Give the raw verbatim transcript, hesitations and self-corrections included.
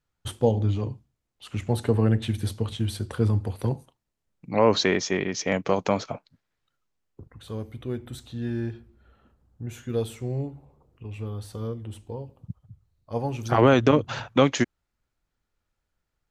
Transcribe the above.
au sport déjà. Parce que je pense qu'avoir une activité sportive, c'est très important. Oh, c'est, c'est, c'est important ça. Donc ça va plutôt être tout ce qui est musculation, genre je vais à la salle de sport. Avant, je faisais Ah de la... ouais, donc, donc tu,